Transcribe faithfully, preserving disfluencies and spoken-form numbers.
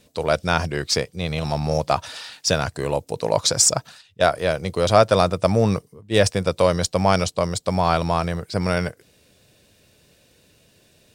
tulleet nähdyiksi, niin ilman muuta se näkyy lopputuloksessa. Ja, ja niin kuin jos ajatellaan tätä mun viestintätoimisto, mainostoimisto maailmaa, niin semmoinen